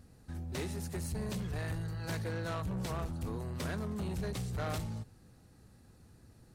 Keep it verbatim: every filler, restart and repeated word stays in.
Places kissing and like a long walk home when the music stops.